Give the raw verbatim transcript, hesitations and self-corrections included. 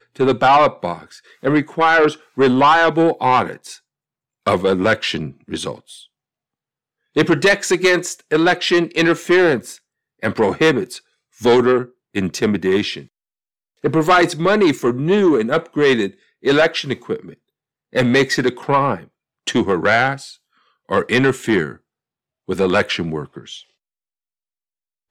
to the ballot box and requires reliable audits of election results. It protects against election interference and prohibits voter intimidation. It provides money for new and upgraded election equipment and makes it a crime to harass or interfere with election workers.